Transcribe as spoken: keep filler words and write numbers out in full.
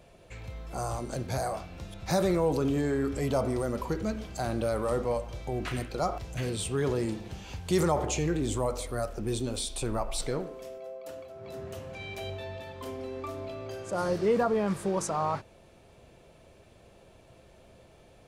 um, and power. Having all the new E W M equipment and a robot all connected up has really given opportunities right throughout the business to upskill. So the E W M Force R